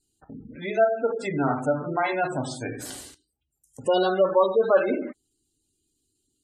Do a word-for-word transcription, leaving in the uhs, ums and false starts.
ঋণাত্মক চিহ্ন আছে, মাইনাস আসছে, তাহলে আমরা বলতে পারি